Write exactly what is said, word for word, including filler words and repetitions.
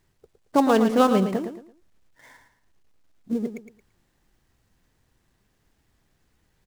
Como en ese momento.